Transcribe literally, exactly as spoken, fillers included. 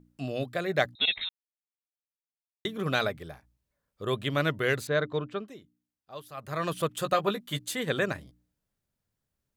ମୁଁ କାଲି ଡାକ୍ତର ଘୃଣା ଲାଗିଲା। ରୋଗୀମାନେ ବେଡ୍ ସେୟାର କରୁଚନ୍ତି, ଆଉ ସାଧାରଣ ସ୍ୱଚ୍ଛତା ବୋଲି କିଛି ହେଲେ ନାହିଁ।